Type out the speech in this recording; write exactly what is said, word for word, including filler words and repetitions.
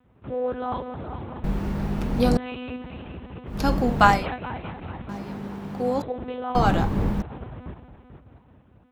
กูลองยังไงถ้ากูไปกูก็คงไม่รอดอ่ะ